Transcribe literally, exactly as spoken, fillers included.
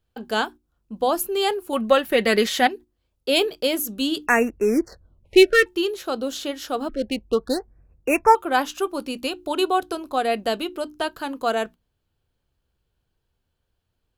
প্রজ্ঞা, Bosnian football federation NSBIH ফিফার তিন সদস্যের সভাপতিত্বকে একক রাষ্ট্রপতিতে পরিবর্তন করার দাবি প্রত্যাখ্যান করার